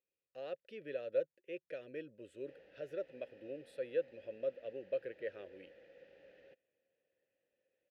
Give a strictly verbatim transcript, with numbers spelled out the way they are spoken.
آپ کی ولادت ایک کامل بزرگ حضرت مخدوم سید محمد ابو بکر کے ہاں ہوئی۔